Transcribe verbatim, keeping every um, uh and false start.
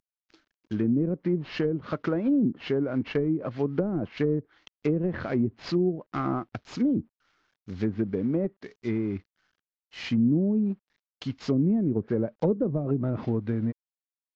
לנרטיב של חקלאים, של אנשי עבודה, של ערך הייצור העצמי. וזה באמת אה, שינוי קיצוני, אני רוצה לה... עוד דבר, אם אנחנו עוד